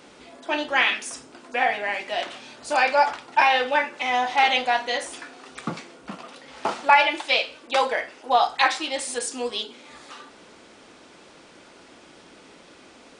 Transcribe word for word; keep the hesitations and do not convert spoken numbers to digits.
twenty grams. Very, very good. So I got, I went ahead and got this Light and Fit yogurt. Well, actually this is a smoothie.